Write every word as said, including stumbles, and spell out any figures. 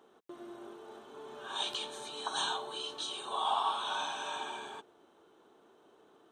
I can feel how weak you are.